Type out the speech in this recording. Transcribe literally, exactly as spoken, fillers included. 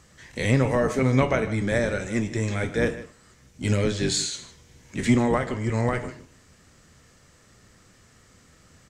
It ain't no hard feeling. Nobody be mad or anything like that. You know, it's just, if you don't like them, you don't like them.